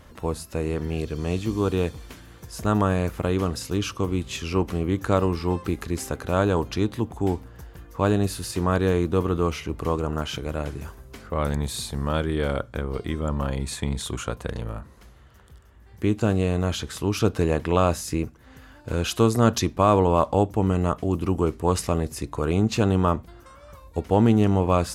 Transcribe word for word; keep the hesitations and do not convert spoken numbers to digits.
postaje Mir Međugorje. S nama je fra Ivan Slišković, župni vikar u župi Krista Kralja u Čitluku. Hvaljeni su si Marija i dobrodošli u program našega radija. Hvaljeni su si Marija, evo i vama i svim slušateljima. Pitanje našeg slušatelja glasi: što znači Pavlova opomena u drugoj poslanici Korinćanima? Opominjemo vas